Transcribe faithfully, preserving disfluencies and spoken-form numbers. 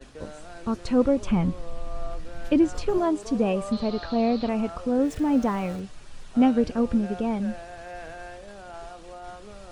October tenth. It is two months today since I declared that I had closed my diary, never to open it again.